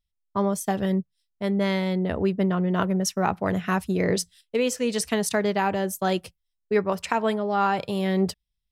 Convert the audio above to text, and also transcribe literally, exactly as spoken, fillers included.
almost seven. And then we've been non-monogamous for about four and a half years. It basically just kind of started out as like, we were both traveling a lot and